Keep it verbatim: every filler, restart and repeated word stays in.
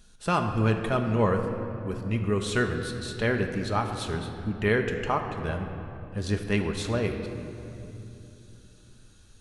Some who had come north with Negro servants stared at these officers who dared to talk to them as if they were slaves.